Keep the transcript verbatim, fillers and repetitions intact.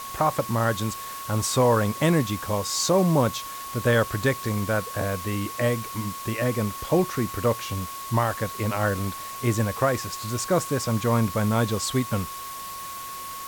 profit margins and soaring energy costs so much that they are predicting that uh, the egg the egg and poultry production market in Ireland is in a crisis. To discuss this, I'm joined by Nigel Sweetman,